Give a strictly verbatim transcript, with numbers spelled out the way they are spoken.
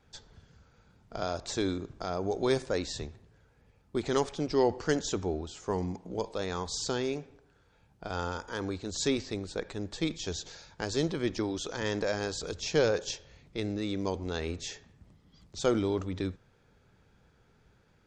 uh, to uh, what we're facing, we can often draw principles from what they are saying, uh, and we can see things that can teach us as individuals and as a church in the modern age. So, Lord, we do